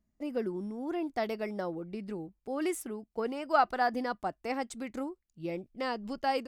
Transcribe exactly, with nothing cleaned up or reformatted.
ಅಧಿಕಾರಿಗಳು ನೂರೆಂಟ್ ತಡೆಗಳ್ನ ಒಡ್ಡಿದ್ರೂ ಪೊಲೀಸ್ರು ಕೊನೆಗೂ ಅಪರಾಧಿನ ಪತ್ತೆ ಹಚ್ಬಿಟ್ರು! ಎಂಟ್ನೇ ಅದ್ಭುತ ಇದು!